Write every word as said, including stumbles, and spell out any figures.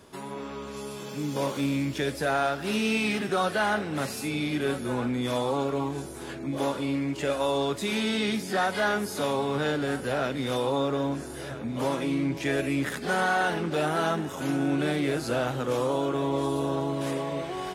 با این که تغییر دادن مسیر دنیا رو، با این که آتیش زدن ساحل دریا رو، با این که ریختن به هم خونه زهرا رو.